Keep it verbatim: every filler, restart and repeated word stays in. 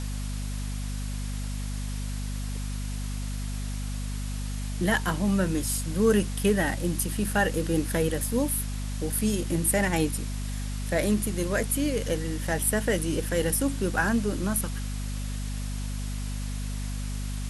لا، هم مش دورك كده، انت في فرق بين فيلسوف وفي انسان عادي. فانت دلوقتي الفلسفة دي، الفيلسوف بيبقى عنده نسق.